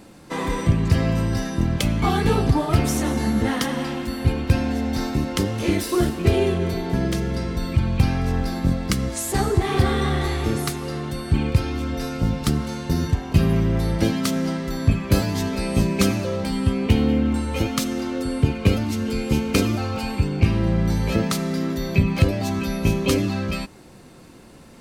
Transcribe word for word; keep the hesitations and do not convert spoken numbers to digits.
On a warm summer night, it would be so nice